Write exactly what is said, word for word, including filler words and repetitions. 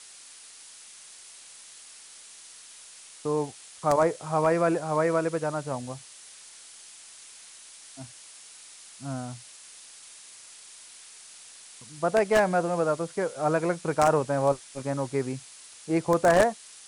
तो हवाई हवाई वाले हवाई वाले पे जाना चाहूंगा। हाँ। पता है क्या है, मैं तुम्हें बताता हूँ, उसके अलग अलग प्रकार होते हैं वॉल्केनो के भी। एक होता है